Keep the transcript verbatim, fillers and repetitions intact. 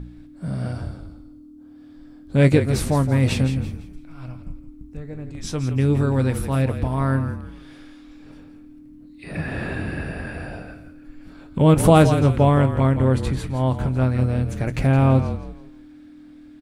Uh, so they get this formation. I don't know. They're gonna do some maneuver where they fly to barn. Yeah. The one flies in the barn. The barn door's too small. Comes down the other end. It's got a cow.